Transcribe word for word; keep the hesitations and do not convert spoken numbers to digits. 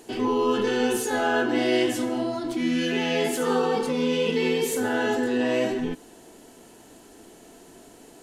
Tout de sa maison, tu es sorti du sein.